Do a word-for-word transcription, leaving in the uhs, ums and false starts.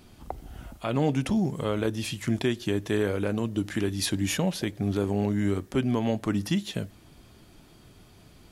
Ah non, du tout. Euh, la difficulté qui a été la nôtre depuis la dissolution, c'est que nous avons eu peu de moments politiques.